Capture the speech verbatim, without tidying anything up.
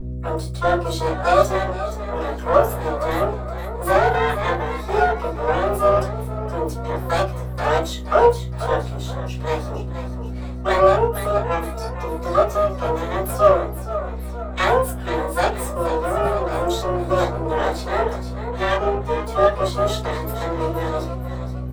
und türkische Eltern oder Großeltern selber aber hier geboren sind und perfekt Deutsch und Türkisch sprechen. Man nennt sie oft die dritte Generation. eins Komma sechs Millionen Menschen hier in Deutschland haben die türkische Staatsangehörigkeit.